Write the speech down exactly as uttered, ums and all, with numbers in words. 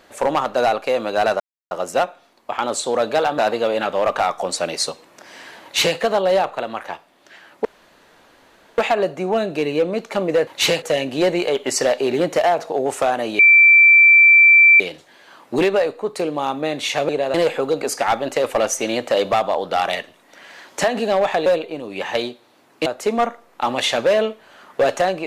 furmaha dagaalka ee magaalada Gaza waxaana suuragal ah adiga inaad hore ka aqoonsanayso sheekada la yaab kale markaa waxa la diiwaan geliyay mid kamid ah sheegtaangiyadii ay Israa'iiliyiinta aadka ugu faanayeen waliba ay ku tilmaameen shabeelada inay xoogag iska cabinta ee Falastiiniyiinta ay baaba u daareen taangigan waxa la inuu yahay timar ama shabeel waa taangi